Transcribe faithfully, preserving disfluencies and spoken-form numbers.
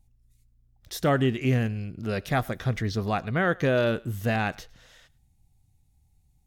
started in the Catholic countries of Latin America that